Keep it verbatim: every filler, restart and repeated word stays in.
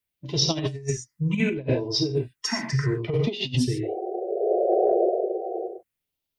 emphasizes new levels of tactical proficiency.